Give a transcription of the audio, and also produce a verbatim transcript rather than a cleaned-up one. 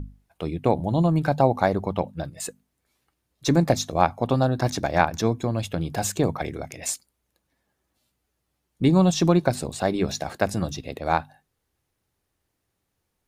というと、物の見方を変えることなんです。自分たちとは異なる立場や状況の人に助けを借りるわけです。リンゴの搾りかすを再利用したふたつの事例では、